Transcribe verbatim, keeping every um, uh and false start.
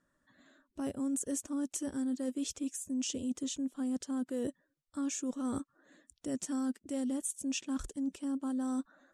Bei uns ist heute einer der wichtigsten schiitischen Feiertage Aschura, der Tag der letzten Schlacht in Kerbala,